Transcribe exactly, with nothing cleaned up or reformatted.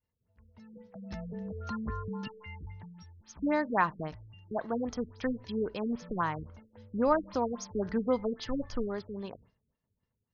Square graphics that land to Street View inside. Your source for Google Virtual Tours in the